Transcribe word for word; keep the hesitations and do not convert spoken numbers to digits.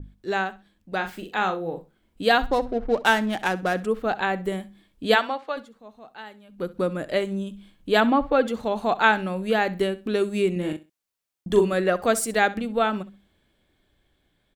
la gbafi awɔ. Ya ƒe ƒoƒo anye agbaɖoƒe ade. Yame ƒe dzoxɔxɔ anye kpekpeme enyi. Yame ƒe dzoxɔxɔ anɔ wuiade kple wuiene dome le kɔsiɖa bliboa me.